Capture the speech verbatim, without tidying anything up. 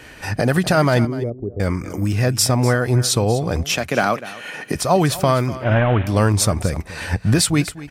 And every time I meet up with him, we head somewhere in Seoul and check it out. It's always fun, and I always learn something. This week,